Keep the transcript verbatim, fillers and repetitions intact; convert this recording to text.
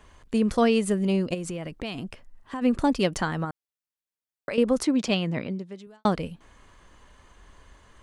The employees of the New Asiatic Bank, having plenty of time on, were able to retain their individuality.